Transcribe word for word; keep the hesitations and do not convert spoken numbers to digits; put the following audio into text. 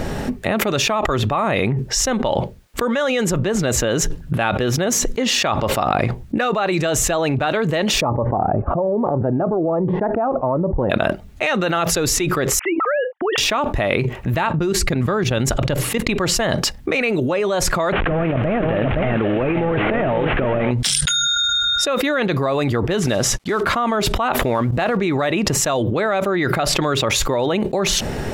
And for the shoppers buying, simple. For millions of businesses, that business is Shopify. Nobody does selling better than Shopify, home of the number one checkout on the planet. And the not-so-secret Shop Pay, that boosts conversions up to fifty percent, meaning way less carts going abandoned and way more sales going... So if you're into growing your business, your commerce platform better be ready to sell wherever your customers are scrolling or...